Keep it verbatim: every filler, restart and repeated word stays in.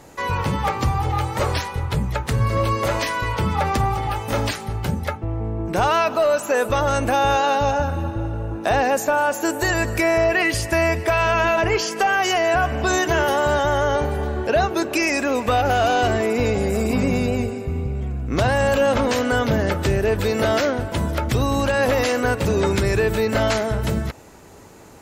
धागों से बांधा एहसास दिल के रिश्ते का, रिश्ता ये अपना रब की रुबाई। मैं रहूं ना मैं तेरे बिना, तू रहे ना तू मेरे बिना।